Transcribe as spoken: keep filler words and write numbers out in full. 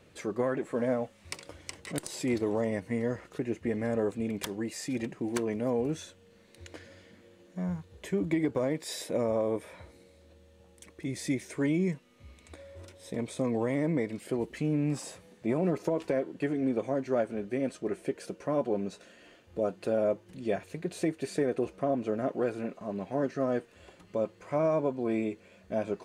Disregard it for now. Let's see the RAM here. Could just be a matter of needing to reseat it, who really knows. Uh, two gigabytes of P C three Samsung RAM made in Philippines. The owner thought that giving me the hard drive in advance would have fixed the problems, but uh, yeah, I think it's safe to say that those problems are not resident on the hard drive, but probably as a